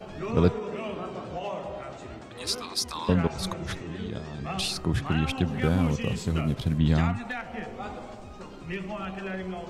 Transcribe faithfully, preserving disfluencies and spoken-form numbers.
Ale... Mně z toho stalo. To bylo zkouškový a přízkouškový ještě bude, ale to asi hodně předbíhá.